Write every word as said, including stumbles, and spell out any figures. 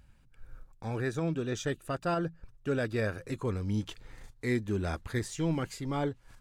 En raison de l'échec fatal de la guerre économique et de la pression maximale